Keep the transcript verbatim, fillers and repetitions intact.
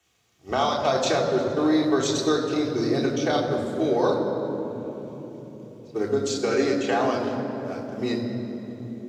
Malachi chapter three, verses thirteen to the end of chapter four. It's been a good study, a challenge uh, to me